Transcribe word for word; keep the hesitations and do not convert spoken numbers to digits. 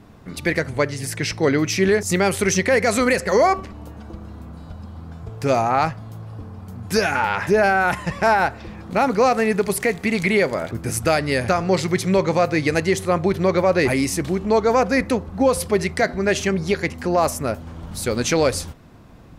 Теперь как в водительской школе учили. Снимаем с ручника и газуем резко. Оп! Да. Да. Да. Нам главное не допускать перегрева. Это здание. Там может быть много воды. Я надеюсь, что там будет много воды. А если будет много воды, то, господи, как мы начнем ехать классно. Все, началось.